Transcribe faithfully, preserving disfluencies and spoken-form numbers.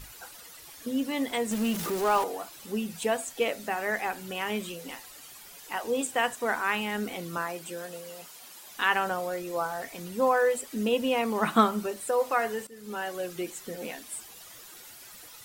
even as we grow, we just get better at managing it. At least that's where I am in my journey. I don't know where you are in yours. Maybe I'm wrong, but so far this is my lived experience.